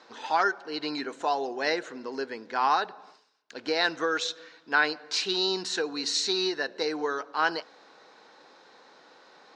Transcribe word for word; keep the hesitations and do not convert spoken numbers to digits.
heart, leading you to fall away from the living God. Again, verse nineteen, so we see that they were unable